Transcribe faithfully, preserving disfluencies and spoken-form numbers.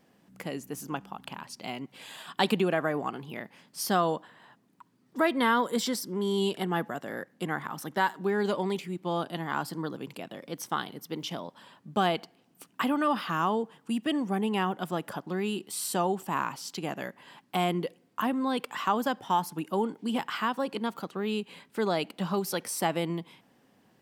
because this is my podcast and I could do whatever I want on here. So right now it's just me and my brother in our house. Like that, we're the only two people in our house and we're living together. It's fine. It's been chill. But I don't know how we've been running out of like cutlery so fast together. And I'm like, how is that possible? We own, we have like enough cutlery for like to host like seven